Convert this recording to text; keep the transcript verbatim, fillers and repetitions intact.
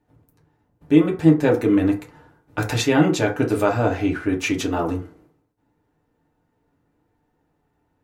Bí mi pintel go minic a tá sé an deacair de bheithe a héhrúd tríd an alín.